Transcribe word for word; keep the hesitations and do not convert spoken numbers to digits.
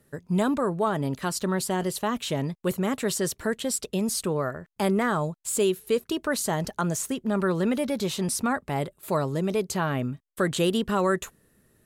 number one in customer satisfaction with mattresses purchased in-store. And now, save fifty percent on the Sleep Number Limited Edition Smart Bed for a limited time. For J D Power